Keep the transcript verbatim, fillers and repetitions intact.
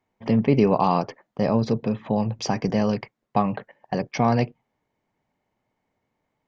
In video art, they also performed psychedelic, punk, electronic,